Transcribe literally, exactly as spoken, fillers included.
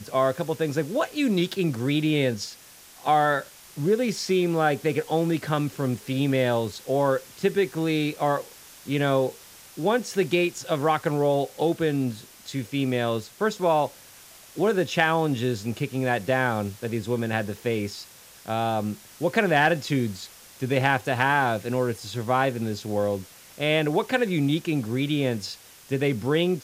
are a couple things like what unique ingredients are really seem like they can only come from females, or typically are, you know, once the gates of rock and roll opened to females, first of all, what are the challenges in kicking that down that these women had to face? Um, what kind of attitudes do they have to have in order to survive in this world? And what kind of unique ingredients did they bring